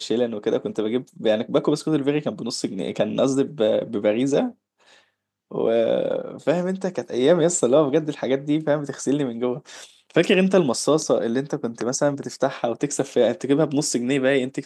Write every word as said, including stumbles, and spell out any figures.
شيلن وكده كنت بجيب يعني باكو بسكوت الفيري كان بنص جنيه، كان قصدي ب- بباريزة. وفاهم انت كانت ايام يس اللي هو بجد الحاجات دي فاهم بتغسلني من جوه. فاكر انت المصاصة اللي انت كنت مثلا بتفتحها وتكسب فيها تجيبها بنص جنيه باين،